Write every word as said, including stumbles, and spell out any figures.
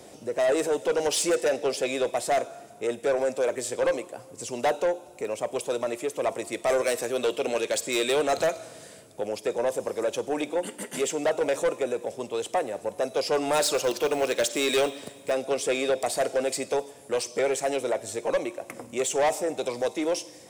De cada diez autónomos, siete han conseguido pasar el peor momento de la crisis económica. Este es un dato que nos ha puesto de manifiesto la principal organización de autónomos de Castilla y León, A T A, como usted conoce porque lo ha hecho público, y es un dato mejor que el del conjunto de España. Por tanto, son más los autónomos de Castilla y León que han conseguido pasar con éxito los peores años de la crisis económica. Y eso hace, entre otros motivos,